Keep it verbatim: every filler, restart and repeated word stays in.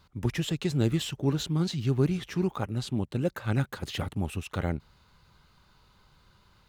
بہٕ چھس أکس نٔوس سکولس منٛز یہ ؤری شروع کرنس متعلق ہناہ خدشات محسوس کران۔